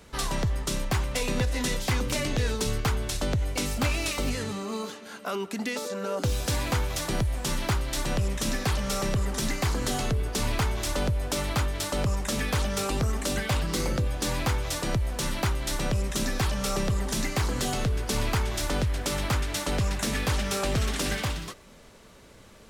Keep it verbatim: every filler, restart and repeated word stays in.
Ain't nothing that you can do. It's me and you, unconditional. Unconditional, unconditional. Unconditional, unconditional. Unconditional, unconditional. Unconditional, unconditional.